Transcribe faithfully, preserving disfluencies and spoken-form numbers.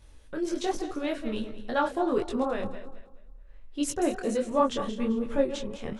Only suggest a career for me, and I'll follow it tomorrow." He spoke as if Roger had been reproaching him.